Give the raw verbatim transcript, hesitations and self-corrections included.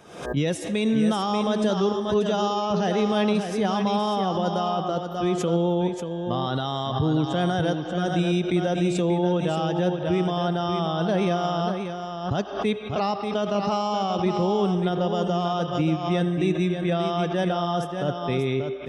യസ്മിന്നാമ ചതുർഭുജാ ഹരിമണി ശ്യാമാവദാതത്വിഷോ നാനാഭൂഷണരത്നദീപിതദിശോ രാജദ്വിമാനാലയാ ഭക്തിപ്രാപ്ത തഥാ വിധോന്നതവദാ ദിവ്യന്തി ദിവ്യാജലാസ്തത്തെ